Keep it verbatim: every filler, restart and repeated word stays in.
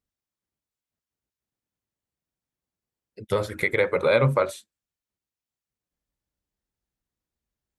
Entonces, ¿qué crees, verdadero o falso?